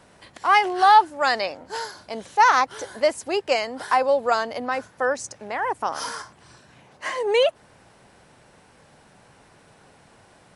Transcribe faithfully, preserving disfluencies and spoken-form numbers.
I love running. In fact, this weekend I will run in my first marathon. Me